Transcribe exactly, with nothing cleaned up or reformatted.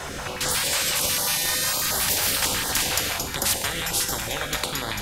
Experience from one of its members.